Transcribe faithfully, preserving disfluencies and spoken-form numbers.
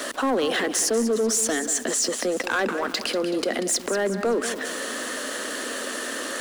Polly had so little sense as to think I'd want to kill Nita and Sprague both.